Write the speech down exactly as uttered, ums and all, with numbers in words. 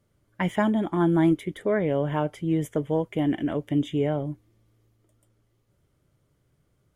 I found an online tutorial how to use the Vulkan in OpenGL.